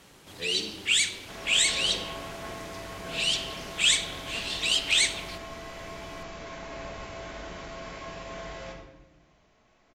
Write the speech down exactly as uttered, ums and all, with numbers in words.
A.